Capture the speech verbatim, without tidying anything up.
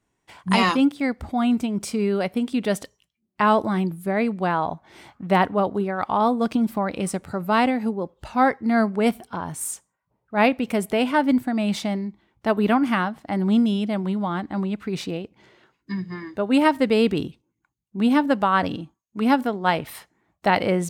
Yeah. I think you're pointing to, I think you just outlined very well that what we are all looking for is a provider who will partner with us, right? Because they have information that we don't have and we need and we want and we appreciate. Mm-hmm. But we have the baby. We have the body. We have the life that is